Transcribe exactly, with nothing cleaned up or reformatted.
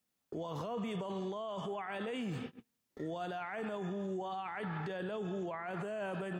وغضب الله عليه ولعنه وأعد له عذابا